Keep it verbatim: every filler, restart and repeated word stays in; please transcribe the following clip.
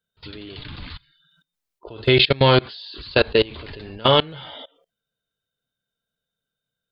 the quotation marks set that equal to none.